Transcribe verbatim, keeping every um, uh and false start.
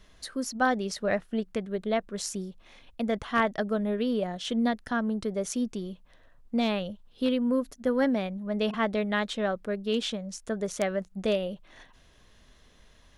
whose bodies were afflicted with leprosy, and that had a gonorrhea, should not come into the city. Nay, he removed the women when they had their natural purgations till the seventh day.